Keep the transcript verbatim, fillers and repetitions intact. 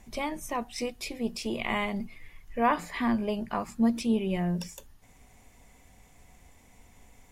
dense subjectivity and rough handling of materials.